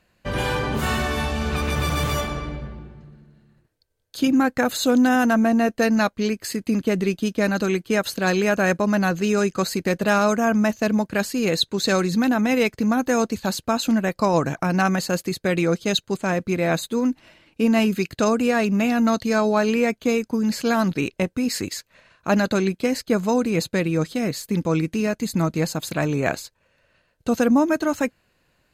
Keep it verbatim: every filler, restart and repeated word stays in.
Κύμα καύσωνα αναμένεται να πλήξει την κεντρική και ανατολική Αυστραλία τα επόμενα δύο εικοσιτετράωρα με θερμοκρασίες που σε ορισμένα μέρη εκτιμάται ότι θα σπάσουν ρεκόρ. Ανάμεσα στις περιοχές που θα επηρεαστούν είναι η Βικτόρια, η Νέα Νότια Ουαλία και η Κουινσλάνδη. Επίσης, ανατολικές και βόρειες περιοχές στην πολιτεία της Νότιας Αυστραλίας. Το θερμόμετρο θα